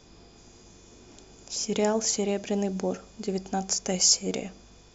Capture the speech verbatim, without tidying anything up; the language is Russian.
сериал серебряный бор девятнадцатая серия